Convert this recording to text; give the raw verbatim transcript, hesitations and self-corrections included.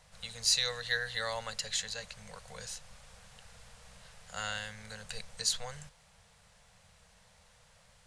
you can see over here, here are all my textures I can work with. I'm going to pick this one.